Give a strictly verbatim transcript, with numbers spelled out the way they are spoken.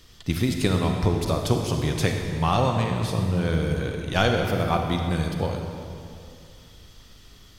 De fleste kender nok Polestar to, som vi har talt meget om her, som øh, jeg i hvert fald er ret vild med, tror jeg.